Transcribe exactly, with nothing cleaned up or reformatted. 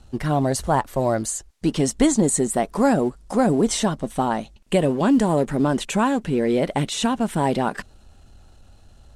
commerce platforms. Because businesses that grow, grow with Shopify. Get a one dollar per month trial period at shopify dot com.